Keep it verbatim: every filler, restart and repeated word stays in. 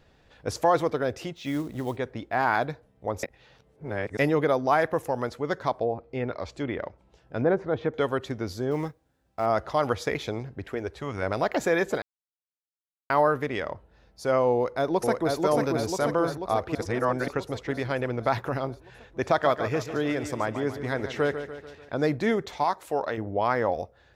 As far as what they're going to teach you, you will get the ad once, and you'll get a live performance with a couple in a studio. And then it's going to shift over to the Zoom uh, conversation between the two of them. And like I said, it's an hour video. So it looks like it was it filmed like in December. Like uh, Peter's hater on the Christmas tree behind him in the background. They talk about the history and some ideas behind the trick. And they do talk for a while.